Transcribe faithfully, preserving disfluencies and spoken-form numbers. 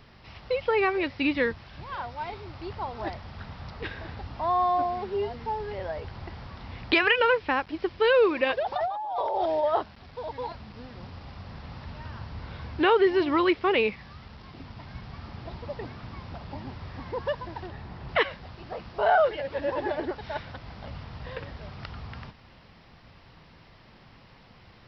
He's like having a seizure. Yeah, why is his beak all wet? Oh, he's probably like... Give it another fat piece of food! No! No, this is really funny. He's like, food!